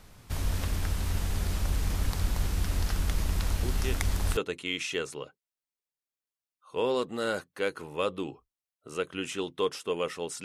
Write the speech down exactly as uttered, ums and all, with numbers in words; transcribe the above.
Пути все-таки исчезла. «Холодно, как в аду», — заключил тот, что вошел следом.